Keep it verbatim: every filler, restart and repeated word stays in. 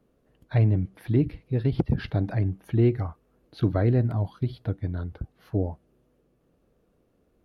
Einem Pfleggericht stand ein Pfleger, zuweilen auch Richter genannt, vor.